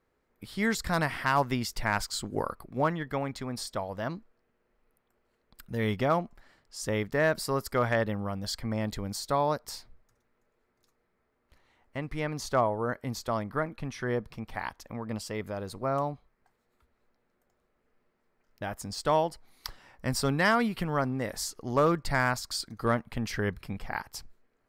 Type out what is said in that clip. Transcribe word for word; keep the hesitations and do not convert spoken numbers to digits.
here's kind of how these tasks work. One, you're going to install them. There you go. Save dev. So let's go ahead and run this command to install it. npm install. We're installing grunt contrib concat, and we're going to save that as well. That's installed. And so now you can run this load tasks grunt contrib concat.